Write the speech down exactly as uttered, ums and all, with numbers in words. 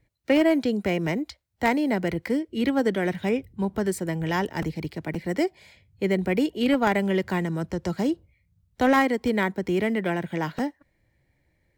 Parenting payment தனிநபருக்கு இருபது டாலர்கள் முப்பது சதங்களால் அதிகரிக்கப்படுகிறது. இதன்படி இரு வாரங்களுக்கான மொத்த தொகை தொள்ளாயிரத்தி நாற்பத்தி இரண்டு டாலர்களாக